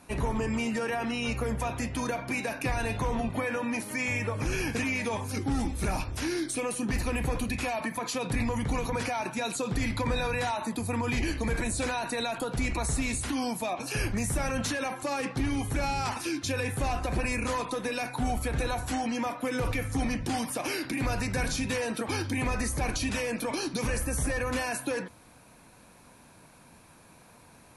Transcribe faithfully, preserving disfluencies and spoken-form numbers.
Come migliore amico, infatti tu rappi da cane, comunque non mi fido. Rido, uh, fra. Sono sul beat con i fottuti capi, faccio la drill, muovi il culo come Carti, alzo il deal come laureati, tu fermo lì come pensionati e la tua tipa si stufa. Mi sa non ce la fai più, fra. Ce l'hai fatta per il rotto della cuffia, te la fumi ma quello che fumi puzza. Prima di darci dentro, prima di starci dentro, dovresti essere onesto e